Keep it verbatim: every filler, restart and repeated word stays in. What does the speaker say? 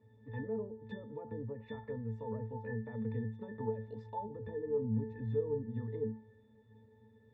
and metal to weapons like shotguns, assault rifles, and fabricated sniper rifles, all depending on which zone you're in.